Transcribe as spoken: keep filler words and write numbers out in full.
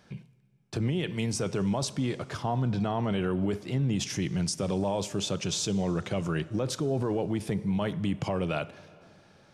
To me, it means that there must be a common denominator within these treatments that allows for such a similar recovery. Let's go over what we think might be part of that.